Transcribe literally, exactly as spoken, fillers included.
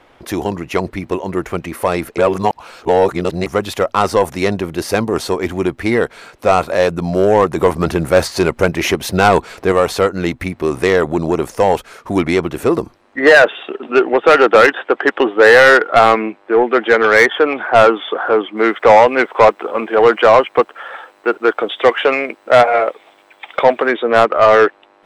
two hundred young people under twenty-five law you know, register as of the end of December, so it would appear that uh, the more the government invests in apprenticeships now, there are certainly people there, one would have thought, who will be able to fill them. Yes, without a doubt, the people's there. Um, the older generation has has moved on. They've got onto other jobs, but the, the construction uh, companies and that are